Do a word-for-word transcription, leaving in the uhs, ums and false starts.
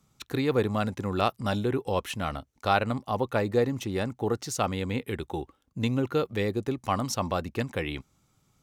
നിഷ്ക്രിയ വരുമാനത്തിനുള്ള നല്ലൊരു ഓപ്ഷനാണ്, കാരണം അവ കൈകാര്യം ചെയ്യാൻ കുറച്ച് സമയമേ എടുക്കൂ, നിങ്ങൾക്ക് വേഗത്തിൽ പണം സമ്പാദിക്കാൻ കഴിയും.